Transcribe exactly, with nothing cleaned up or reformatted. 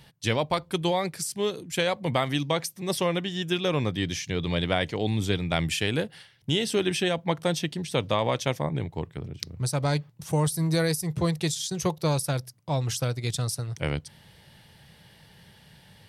Cevap hakkı doğan kısmı şey yapma. Ben Will Buxton'da sonra bir giydirirler ona diye düşünüyordum. Hani belki onun üzerinden bir şeyle. Niye öyle bir şey yapmaktan çekinmişler? Dava açar falan diye mi korkuyorlar acaba? Mesela belki Force India Racing Point geçişini çok daha sert almışlardı geçen sene. Evet.